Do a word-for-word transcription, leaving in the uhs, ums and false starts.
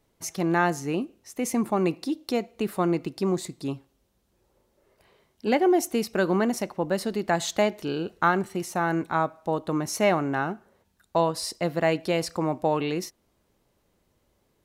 σκενάζει στη συμφωνική και τη φωνητική μουσική. Λέγαμε στις προηγούμενες εκπομπές ότι τα Shtetl άνθησαν από το Μεσαίωνα ως εβραϊκές κομμοπόλεις